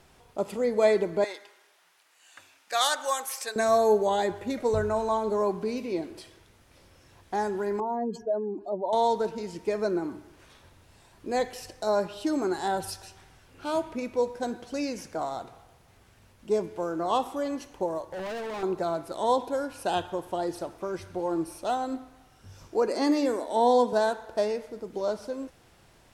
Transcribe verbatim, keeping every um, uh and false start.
a three-way debate. God wants to know why people are no longer obedient and reminds them of all that he's given them. Next, a human asks how people can please God. Give burnt offerings, pour oil on God's altar, sacrifice a firstborn son. Would any or all of that pay for the blessing?